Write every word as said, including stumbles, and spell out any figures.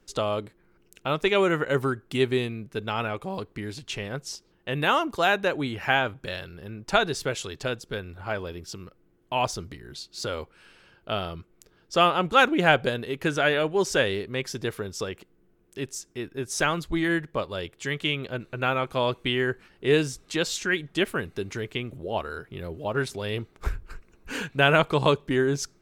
dog. I don't think I would have ever given the non-alcoholic beers a chance. And now I'm glad that we have been, and Tud especially. Tud's been highlighting some awesome beers. So, um, so I'm glad we have been, because I, I will say it makes a difference. Like, it's it, it sounds weird, but like drinking a, a non-alcoholic beer is just straight different than drinking water. You know, water's lame. Non-alcoholic beer is